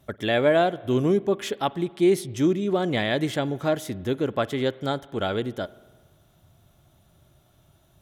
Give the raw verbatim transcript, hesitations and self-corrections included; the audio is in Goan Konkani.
खटल्या वेळार, दोनूय पक्ष आपली केस ज्युरी वा न्यायाधिशामुखार सिध्द करपाचे यत्नांत पुरावे दितात.